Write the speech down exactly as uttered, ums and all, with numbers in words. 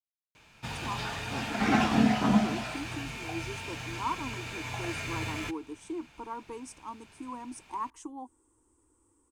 However, P T's mazes that not only take place right on board the ship, but are based on the Q M's actual